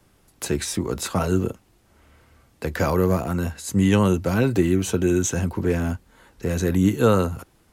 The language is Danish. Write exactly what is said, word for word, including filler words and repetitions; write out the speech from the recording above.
Tekst syvogtredive. Da Kaudavarerne smirede Baladev, således at han kunne være deres allierede,